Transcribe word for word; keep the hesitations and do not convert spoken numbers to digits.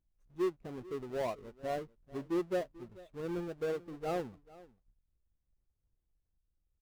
jig coming through the water, okay? We did that through the swimming abilities only.